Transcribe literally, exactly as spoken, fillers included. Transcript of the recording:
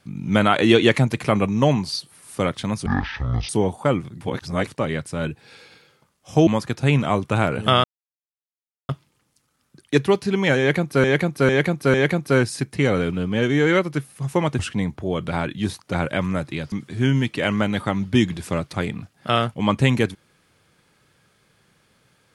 Men jag, jag kan inte klandra någons för att känna så, så själv på exakta i att så här, om man ska ta in allt det här. Uh. Jag tror att till och med, jag kan inte, jag kan inte, jag kan inte, jag kan inte citera det nu, men jag, jag vet att det har format forskning på det här, just det här ämnet är att hur mycket är människan byggd för att ta in? Uh. Om man tänker att